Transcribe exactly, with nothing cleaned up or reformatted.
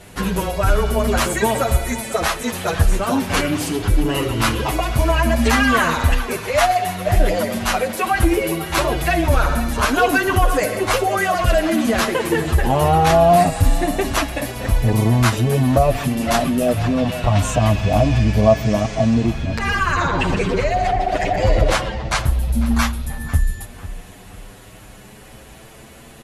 Roger Mafia, l'avion pensant à de la plan américaine.